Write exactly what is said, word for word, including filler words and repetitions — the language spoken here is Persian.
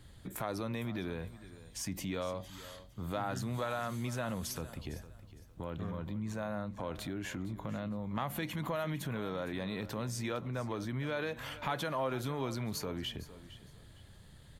فضا نمیده به سیتیا و از اون ورم میزنه استاد دیگه، واردی ماردی میزنن، پارتیو رو شروع میکنن و من فکر میکنم میتونه ببره، یعنی احتمال زیاد میدم بازی میبره، هرچند آرزوم بازی مساوی شه.